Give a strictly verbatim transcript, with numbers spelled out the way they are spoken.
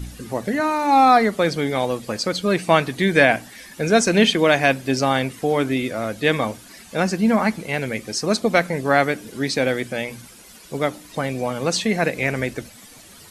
and forth. Yeah, your plane's moving all over the place. So it's really fun to do that. And that's initially what I had designed for the uh, demo. And I said, you know, I can animate this. So let's go back and grab it, reset everything. We'll go plane one, and let's show you how to animate the